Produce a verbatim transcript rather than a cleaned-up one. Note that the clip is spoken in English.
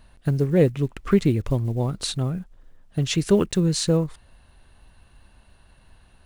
and the red looked pretty upon the white snow, and she thought to herself,